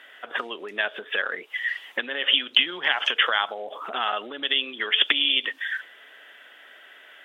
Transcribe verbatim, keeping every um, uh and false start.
absolutely necessary. And then if you do have to travel, uh, limiting your speed,